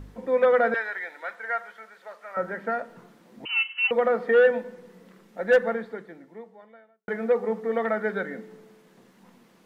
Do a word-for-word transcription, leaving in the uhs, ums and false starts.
గుంటూరులో కూడా అదే జరిగింది. మంత్రి గారు దృష్టికి తీసుకొస్తున్నాను అధ్యక్ష, కూడా సేమ్ అదే పరిస్థితి వచ్చింది. గ్రూప్ వన్ లో ఎలా జరిగిందో గ్రూప్ టూ లో కూడా అదే జరిగింది.